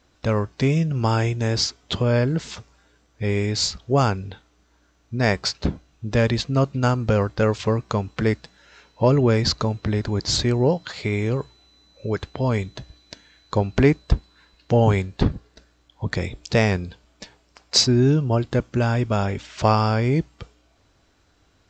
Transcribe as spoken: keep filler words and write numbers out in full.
thirteen minus twelve is one. Next, there is not number, therefore complete. Always complete with zero, here with point. Complete point. Okay, ten. two multiplied by five